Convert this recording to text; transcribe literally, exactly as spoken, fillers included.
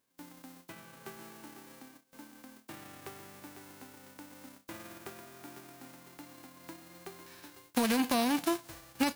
Pule um ponto no